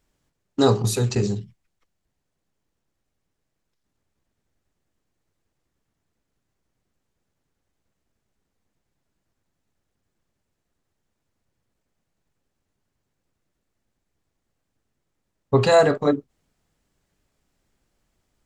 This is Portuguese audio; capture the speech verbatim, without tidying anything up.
Não, com certeza. Qualquer área pode.